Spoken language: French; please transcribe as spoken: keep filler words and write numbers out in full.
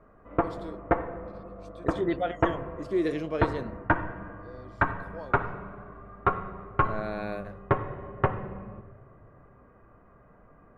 je te... je te Est-ce qu'il est parisien? Est-ce qu'il est des régions parisiennes? euh, Je crois, oui. Euh...